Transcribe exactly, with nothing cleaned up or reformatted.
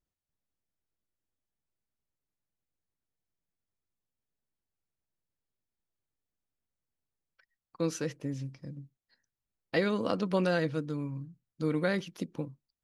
Com certeza, cara. Aí o lado bom da Eva do, do Uruguai é que, tipo,